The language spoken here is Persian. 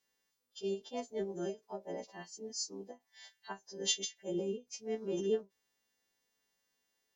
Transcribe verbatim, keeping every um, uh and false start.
که یکی از نمونه‌های قابل تحسین صعود هفتاد و شش پله‌ای تیم ملی